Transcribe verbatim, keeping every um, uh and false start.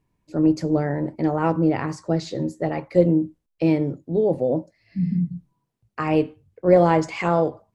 for me to learn and allowed me to ask questions that I couldn't in Louisville. Mm-hmm. I realized how